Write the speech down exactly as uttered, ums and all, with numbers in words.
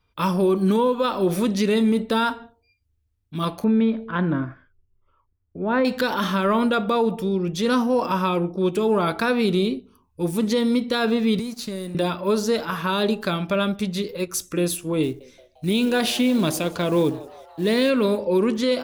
aho nooba ovugire mita makumi ana. Wahika aha roundabout rugiraho aha ruguuto rwa kabiri ovugire mita bibiri kyenda oze ahari Kampala Mpigi Expressway ningashi Masaka Road. Leero orugye